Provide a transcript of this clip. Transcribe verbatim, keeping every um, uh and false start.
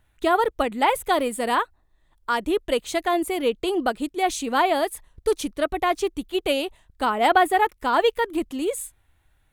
डोक्यावर पडलायस का रे जरा? आधी प्रेक्षकांचे रेटिंग बघितल्याशिवायच तू चित्रपटाची तिकिटे काळ्या बाजारात का विकत घेतलीस?